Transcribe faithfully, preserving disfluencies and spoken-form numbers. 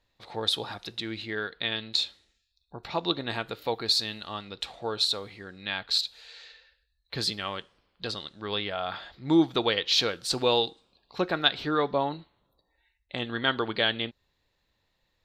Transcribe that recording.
of course, we'll have to do here. And we're probably going to have to focus in on the torso here next, because, you know, it doesn't really uh, move the way it should. So we'll click on that hero bone, and remember, we got to name